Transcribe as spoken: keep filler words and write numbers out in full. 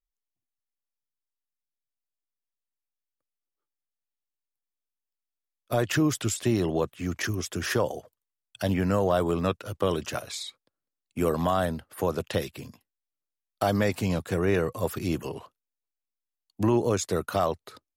I choose to steal what you choose to show, and you know I will not apologize. You're mine for the taking. I'm making a career of evil. Blue Oyster Cult,